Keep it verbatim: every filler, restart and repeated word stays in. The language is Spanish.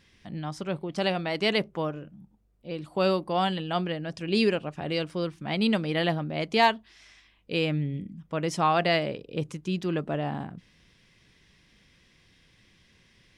nosotros escuchar las gambetear es por el juego con el nombre de nuestro libro referido al fútbol femenino, Mirarlas gambetear. Eh, por eso ahora este título para...